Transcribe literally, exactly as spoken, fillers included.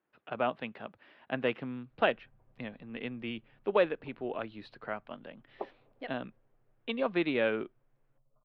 about ThinkUp, and they can pledge, you know, in the in the the way that people are used to crowdfunding. Yep. Um, in your video,